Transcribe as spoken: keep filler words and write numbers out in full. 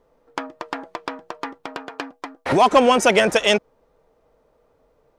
Welcome once again to In